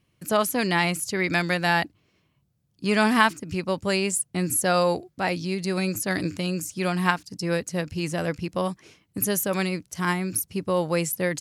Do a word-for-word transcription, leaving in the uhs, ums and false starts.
It's also nice to remember that you don't have to people please. And so by you doing certain things, you don't have to do it to appease other people. And so, so many times people waste their